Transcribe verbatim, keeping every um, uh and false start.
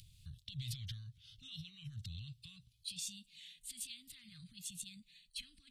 都别较真儿，乐呵乐呵得了啊。据悉，此前在两会期间，全国